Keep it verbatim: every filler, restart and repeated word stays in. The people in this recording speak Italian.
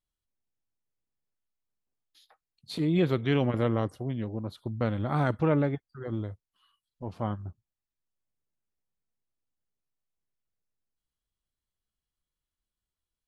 Sì, io sono di Roma, tra l'altro, quindi lo conosco bene. Ah, è pure alla Chiesa del lo fanno.